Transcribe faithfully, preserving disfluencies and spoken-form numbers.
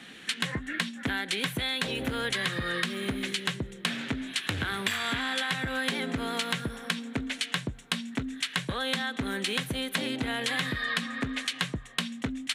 Adisẹ́yìn kò dẹ̀ wọlé. Àwọn aláròyé ń bọ̀. Ó yá gbọ̀ndí títí dalẹ́.